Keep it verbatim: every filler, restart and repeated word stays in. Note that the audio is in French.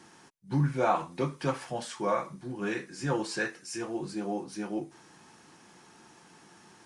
Boulevard Docteur François Bourret, zéro sept, zéro zéro zéro.